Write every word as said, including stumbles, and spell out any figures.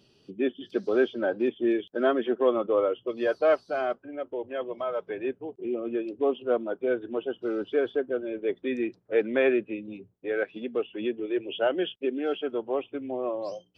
Ειδήσεις και πολλές συναντήσεις. ενάμιση χρόνο τώρα. Στο Διατάφτα, πριν από μια εβδομάδα περίπου, ο Γενικός Γραμματέας Δημόσιας Περιουσίας έκανε δεκτή εν μέρη την ιεραρχική προσφυγή του Δήμου Σάμης και μείωσε το πρόστιμο